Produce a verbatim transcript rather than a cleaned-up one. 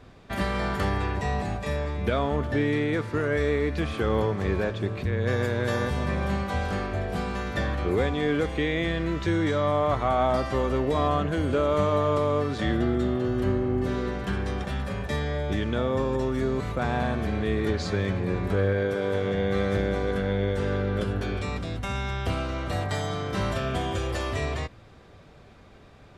Don't be afraid to show me that you care. When you look into your heart for the one who loves you, you know you'll find me singing there.